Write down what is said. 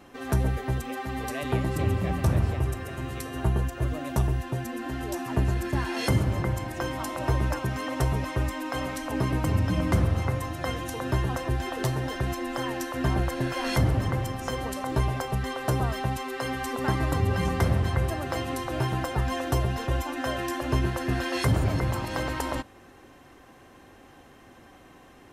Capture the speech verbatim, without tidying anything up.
我们来连线一下正在现场的记者黄总，你好。